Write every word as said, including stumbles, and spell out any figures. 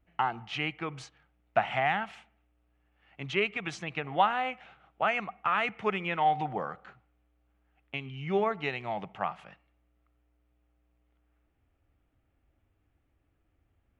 on Jacob's behalf. And Jacob is thinking, why, why am I putting in all the work and you're getting all the profit?